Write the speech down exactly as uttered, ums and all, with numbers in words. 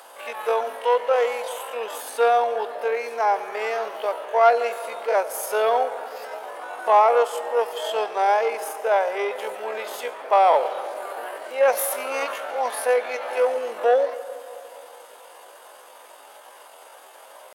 que dão toda a instrução, o treinamento, a qualificação para os profissionais da rede municipal. E assim a gente consegue ter um bom